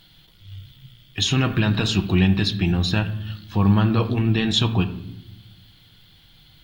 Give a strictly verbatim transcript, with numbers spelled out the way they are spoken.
Es una planta suculenta espinosa formando un denso collado.